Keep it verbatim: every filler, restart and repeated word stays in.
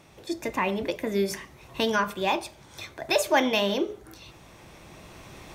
just a tiny bit because it was hanging off the edge. But this one name